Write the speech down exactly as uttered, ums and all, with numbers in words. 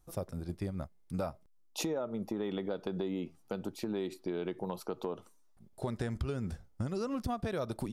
între timp, da. Da. Ce amintiri ai legate de ei? Pentru ce le ești recunoscător? Contemplând, în, în ultima perioadă, cu